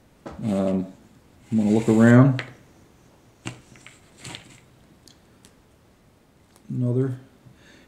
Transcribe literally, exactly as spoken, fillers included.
Um, I'm going to look around. Another.